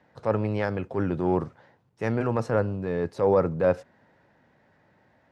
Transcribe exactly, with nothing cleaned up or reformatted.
تختار مين يعمل كل دور، تعمله مثلا تصور ده